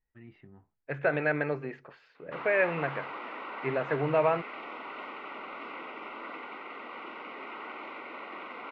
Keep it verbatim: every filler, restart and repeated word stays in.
Buenísimo. Es también a menos discos. Fue una ca- Y la segunda banda,